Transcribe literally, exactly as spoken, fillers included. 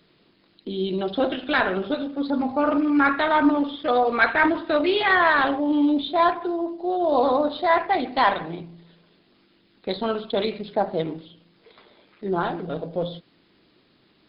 Y nosotros, claro, nosotros pues a lo mejor matábamos o matamos todavía algún xatuco o xata y carne, que son los chorizos que hacemos. ¿No? Luego pues